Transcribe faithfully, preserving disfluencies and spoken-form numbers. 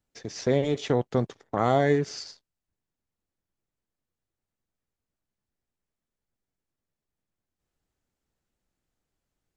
Você sente ou tanto faz?